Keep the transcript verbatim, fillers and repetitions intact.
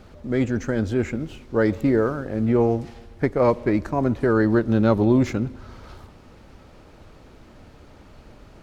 major transitions right here, and you'll pick up a commentary written in Evolution